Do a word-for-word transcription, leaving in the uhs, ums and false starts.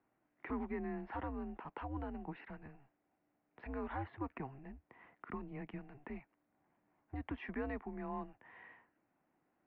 결국에는 사람은 다 타고나는 것이라는 생각을 할 수밖에 없는 그런 이야기였는데, 이제 또 주변에 보면